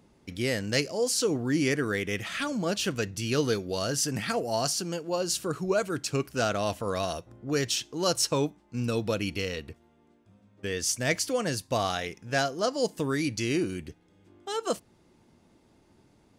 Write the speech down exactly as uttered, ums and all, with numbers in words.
Again, they also reiterated how much of a deal it was and how awesome it was for whoever took that offer up, which, let's hope, nobody did. This next one is by That Level three Dude. I have a